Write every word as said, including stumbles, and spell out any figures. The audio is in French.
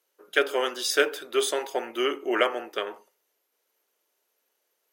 quatre-vingt-dix-sept deux cent trente-deux au Lamentin